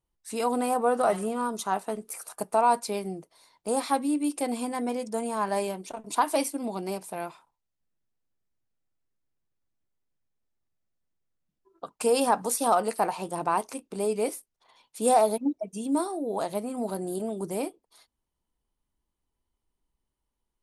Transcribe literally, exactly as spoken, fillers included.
في اغنيه برضو قديمه، مش عارفه انت، كانت طالعه ترند، اللي هي حبيبي كان هنا مالي الدنيا عليا، مش مش عارفه اسم المغنيه بصراحه. اوكي، هبصي هقولك على حاجه، هبعتلك بلاي ليست فيها اغاني قديمه واغاني المغنيين الجداد.